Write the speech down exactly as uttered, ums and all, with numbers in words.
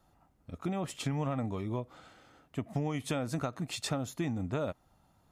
끊임없이 질문하는 거, 이거 좀 부모 입장에서는 가끔 귀찮을 수도 있는데